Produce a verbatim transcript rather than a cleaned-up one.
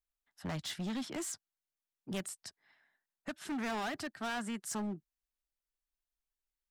vielleicht schwierig ist. Jetzt hüpfen wir heute quasi zum